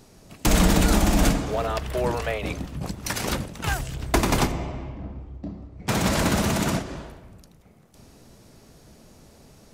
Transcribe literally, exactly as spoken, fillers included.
One op four remaining.